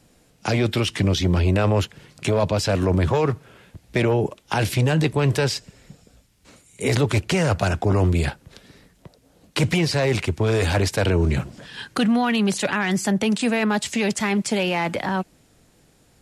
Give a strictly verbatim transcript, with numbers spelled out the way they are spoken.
Hay otros que nos imaginamos que va a pasar lo mejor, pero al final de cuentas es lo que queda para Colombia. ¿Qué piensa él que puede dejar esta reunión? Good morning, Mister Aronson. Thank you very much for your time today, Ed. Uh...